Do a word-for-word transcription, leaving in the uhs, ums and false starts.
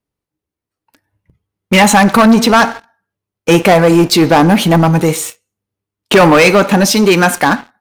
皆さん、こんにちは。英会話 YouTuber のひなママです。今日も英語を楽しんでいますか？